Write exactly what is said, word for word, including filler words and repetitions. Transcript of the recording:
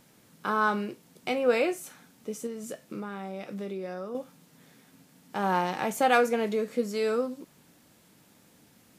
Um, anyways, this is my video. Uh, I said I was going to do a kazoo